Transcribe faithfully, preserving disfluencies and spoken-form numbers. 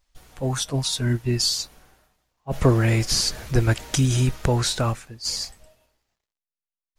Postal Service operates the McGehee Post Office.